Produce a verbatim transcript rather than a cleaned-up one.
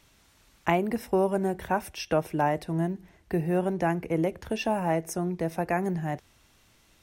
Eingefrorene Kraftstoffleitungen gehören dank elektrischer Heizung der Vergangenheit.